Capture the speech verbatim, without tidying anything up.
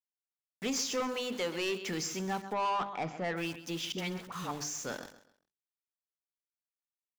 Please show me the way to Singapore Accreditation Council.